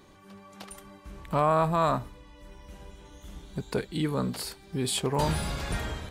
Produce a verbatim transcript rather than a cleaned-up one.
Ага. Это Ивент, весь урон.